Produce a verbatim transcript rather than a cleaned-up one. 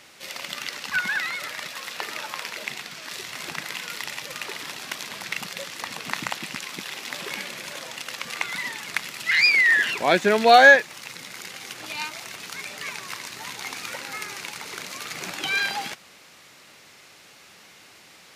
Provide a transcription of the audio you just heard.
Watching them, Wyatt? Yeah.